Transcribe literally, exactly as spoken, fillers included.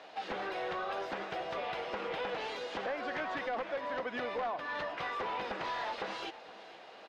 Things are good, Chica. I hope things are good with you as well.